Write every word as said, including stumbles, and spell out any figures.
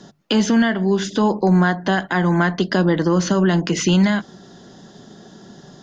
Es un arbusto o mata aromática verdosa o blanquecina.